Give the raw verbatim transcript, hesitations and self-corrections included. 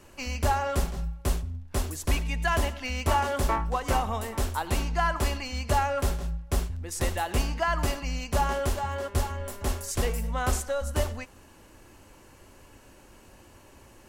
Eagle, we speak it and it legal. What you hoy? A legal, we legal. Me said a legal, we legal. Slave masters, they we.